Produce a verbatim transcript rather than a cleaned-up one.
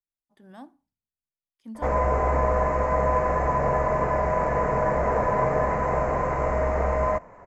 같으면 괜찮을 것 같아.